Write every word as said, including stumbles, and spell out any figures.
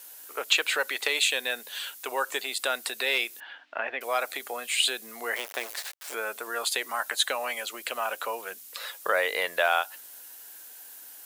of Chip's reputation and the work that he's done to date, I think a lot of people are interested in where he thinks the, the real estate market's going as we come out of COVID. Right, and uh,